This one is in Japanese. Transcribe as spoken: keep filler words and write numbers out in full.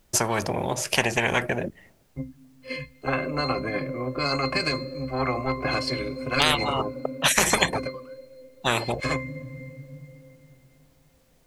すごいと思います。蹴れてるだけで。あ、なので、僕はあの手でボールを持って走るラグビーの方が出てこない。はいはい。